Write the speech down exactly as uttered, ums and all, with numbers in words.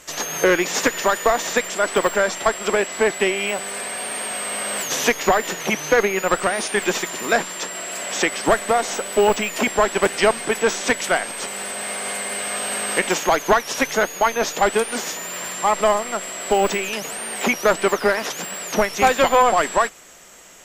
Early six right fast, six left over crest, tightens about fifty. Six right, keep very in over crest, into six left. Six right fast, forty, keep right of a jump, into six left. Into slight right, six left minus, tightens. Half long, forty, keep left over crest, twenty, five right.